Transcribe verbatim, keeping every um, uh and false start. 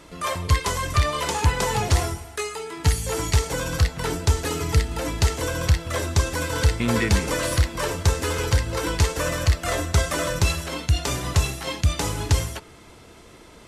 In the mix.